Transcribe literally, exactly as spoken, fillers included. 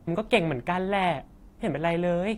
มึงก็เก่งเหมือนกันแหละไม่เห็นเป็นไรเลย